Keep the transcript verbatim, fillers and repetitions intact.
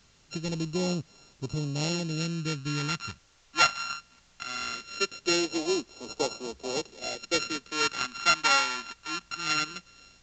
You're going to be doing between now and the end of the election. Yes. Uh, six days a week for special reports. Uh, special reports on Sundays, eight p m